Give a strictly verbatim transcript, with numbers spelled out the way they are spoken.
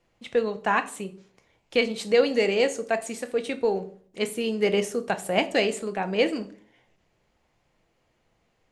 A gente pegou o táxi, que a gente deu o endereço, o taxista foi tipo, esse endereço tá certo? É esse lugar mesmo?